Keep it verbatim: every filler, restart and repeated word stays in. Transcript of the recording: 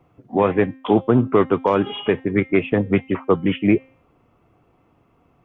was an open protocol specification which is publicly